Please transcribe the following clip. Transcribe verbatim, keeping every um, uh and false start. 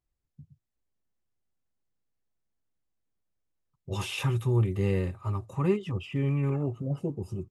おっしゃる通りで、あの、これ以上収入を増やそうとする